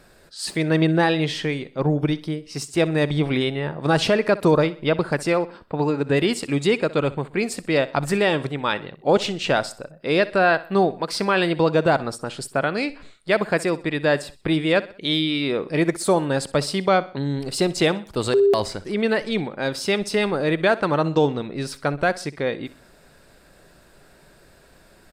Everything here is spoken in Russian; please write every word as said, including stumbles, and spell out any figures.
с феноменальнейшей рубрики «Системные объявления», в начале которой я бы хотел поблагодарить людей, которых мы, в принципе, обделяем вниманием очень часто. И это, ну, максимально неблагодарно с нашей стороны. Я бы хотел передать привет и редакционное спасибо всем тем, кто заебался. Именно им, всем тем ребятам рандомным из ВКонтактика и